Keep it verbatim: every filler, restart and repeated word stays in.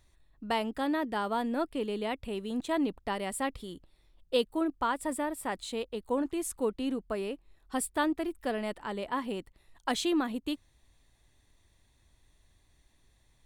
बँकांना दावा न केलेल्या ठेवींच्या निपटाऱ्यासाठी एकूण पाच हजार सातशे एकोणतीस कोटी रुपये हस्तांतरित करण्यात आले आहेत, अशी माहिती